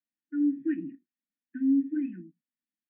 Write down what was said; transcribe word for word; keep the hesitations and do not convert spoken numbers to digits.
都会有，都会有。